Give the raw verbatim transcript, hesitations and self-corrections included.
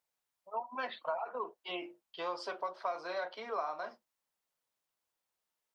É um mestrado que, que você pode fazer aqui e lá, né?